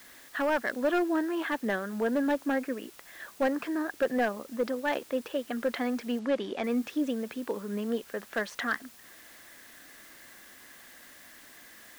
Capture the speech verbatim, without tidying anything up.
However little one may have known women like Marguerite, one cannot but know the delight they take in pretending to be witty and in teasing the people whom they meet for the first time.